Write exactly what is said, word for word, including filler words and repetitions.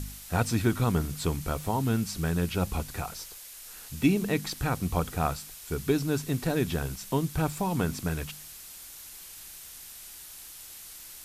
Herzlich willkommen zum Performance Manager Podcast, dem Expertenpodcast für Business Intelligence und Performance Management.